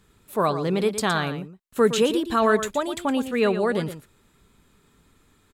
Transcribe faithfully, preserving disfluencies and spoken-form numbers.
For a limited time, for J D Power twenty twenty-three award information,